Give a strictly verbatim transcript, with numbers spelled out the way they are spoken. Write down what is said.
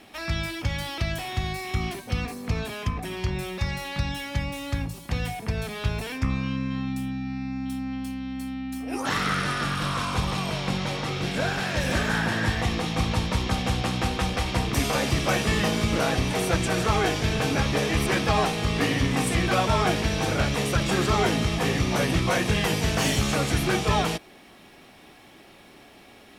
Пойди, и чё же цветов?